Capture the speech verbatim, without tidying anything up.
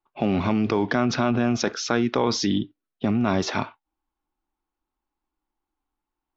紅磡道間餐廳食西多士飲奶茶